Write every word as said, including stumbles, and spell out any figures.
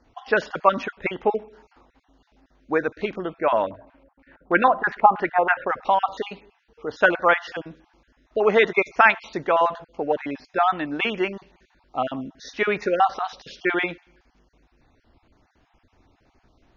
just a bunch of people. We're the people of God. We're not just come together for a party, for a celebration, but we're here to give thanks to God for what he has done in leading um, Stewie to us, us to Stewie,